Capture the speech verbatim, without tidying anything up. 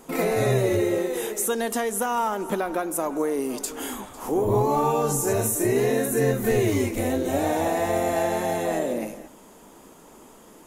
Sanitize phela ngani zakwethu ukuze sizivikele.